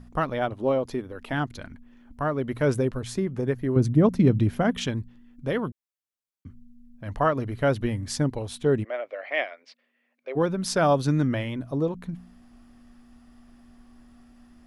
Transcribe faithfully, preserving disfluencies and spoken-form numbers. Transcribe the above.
partly out of loyalty to their captain, partly because they perceived that if he was guilty of defection, they were, and partly because, being simple, sturdy men of their hands, they were themselves in the main a little confused.